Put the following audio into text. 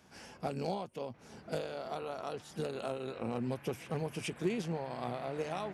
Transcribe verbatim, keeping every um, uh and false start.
al nuoto, eh, al, al, al, al, moto, al motociclismo, alle auto.